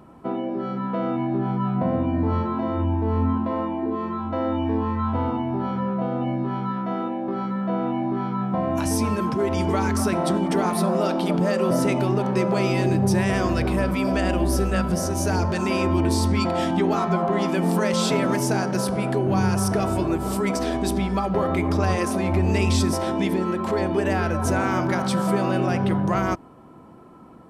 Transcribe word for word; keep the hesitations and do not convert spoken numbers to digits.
I seen them pretty rocks like dewdrops on lucky petals. Take a look, they weighing it down like heavy metals. And ever since I've been able to speak, yo, I've been breathing fresh air inside the speaker while I scuffle and freaks. This be my working class League of Nations, leaving the crib without a dime. Got you feeling like your rhyme